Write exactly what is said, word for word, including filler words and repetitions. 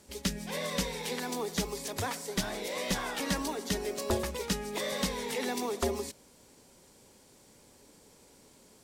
Kila moja musabase, kila moja ni mnafiki, kila moja